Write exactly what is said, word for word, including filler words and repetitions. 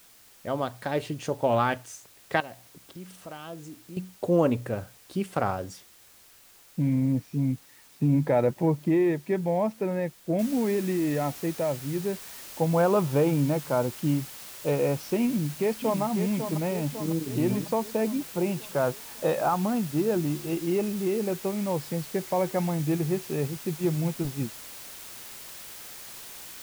é uma caixa de chocolates. Cara, que frase icônica. Que frase. Sim, sim, sim, cara, porque, porque mostra, né, como ele aceita a vida, como ela vem, né, cara, que é, é, sem questionar muito, né, ele só segue em frente, cara. É, a mãe dele, ele, ele é tão inocente que ele fala que a mãe dele rece- recebia muitas visitas.